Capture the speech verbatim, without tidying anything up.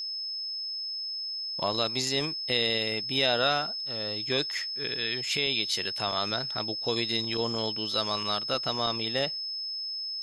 Valla bizim eee, bir ara eee YÖK eee, şeye geçirdi tamamen. Ha, bu Covid'in yoğun olduğu zamanlarda tamamıyla